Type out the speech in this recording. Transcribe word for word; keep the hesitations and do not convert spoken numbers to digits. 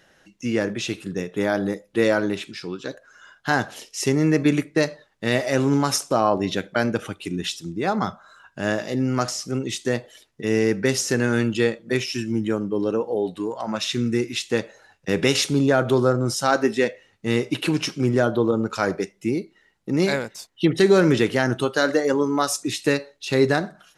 gittiği yer bir şekilde realle, realleşmiş olacak. Ha, seninle birlikte e, Elon Musk da ağlayacak. Ben de fakirleştim diye ama e, Elon Musk'ın işte beş e, sene önce beş yüz milyon doları olduğu ama şimdi işte e, beş milyar dolarının sadece e, iki buçuk milyar dolarını kaybettiği ni evet. kimse görmeyecek. Yani totalde Elon Musk işte şeyden